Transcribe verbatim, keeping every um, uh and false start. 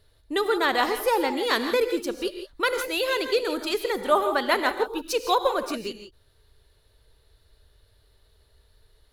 నువ్వు నా రహస్యాలన్నీ అందరికీ చెప్పి మన స్నేహానికి నువ్వు చేసిన ద్రోహం వల్ల నాకు పిచ్చి కోపం వచ్చింది.